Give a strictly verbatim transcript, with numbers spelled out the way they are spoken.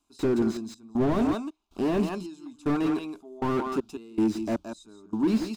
episode in season one, and he is returning for today's episode. Reese